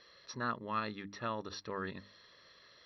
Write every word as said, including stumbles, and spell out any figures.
It's not why you tell the story.